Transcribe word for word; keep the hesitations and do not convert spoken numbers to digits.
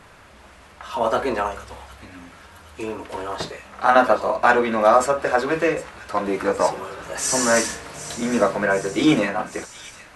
羽ばたけんじゃないかという意味も込めまして、あなたとアルビノが合わさって初めて飛んでいくよと、そんな意味が込められてていいねなんて